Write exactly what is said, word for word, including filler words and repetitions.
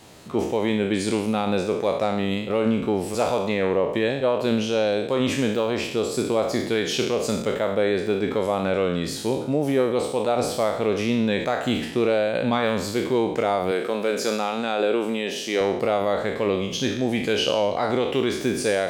powinny być zrównane z dopłatami rolników w zachodniej Europie i o tym, że powinniśmy dojść do sytuacji, w której trzy procent P K B jest dedykowane rolnictwu. Mówi o gospodarstwach rodzinnych, takich, które mają zwykłe uprawy konwencjonalne, ale również i o uprawach ekologicznych. Mówi też o agroturystyce